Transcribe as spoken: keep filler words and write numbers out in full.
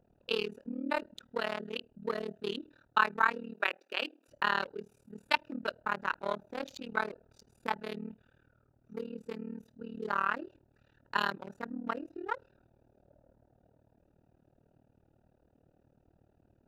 is Noteworthy Worthy by Riley Redgate. Uh, it was the second book by that author. She wrote Seven Reasons We Lie, um, or Seven Ways We Lie.